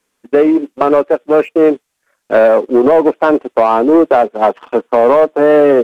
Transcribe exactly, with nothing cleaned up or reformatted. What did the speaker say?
دی مناطق داشتیم، اونا گفتن که تا هنوز از از خسارات